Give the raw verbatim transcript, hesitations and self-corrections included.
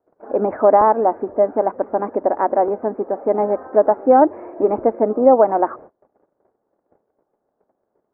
mejorar la asistencia a las personas que atraviesan situaciones de explotación, y en este sentido, bueno, la